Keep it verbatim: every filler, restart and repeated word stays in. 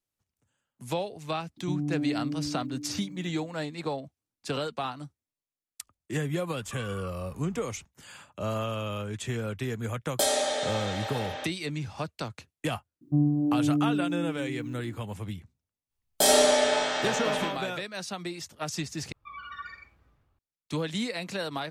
Hvor var du, da vi andre samlede ti millioner ind i går til Red Barnet? Ja, jeg var taget uh, udendørs uh, til D M i hotdog uh, i går. D M i hotdog? Ja. Altså alt andet end at være hjemme, når de kommer forbi. Jeg synes for mig, hvem er så mest racistisk? Du har lige anklaget mig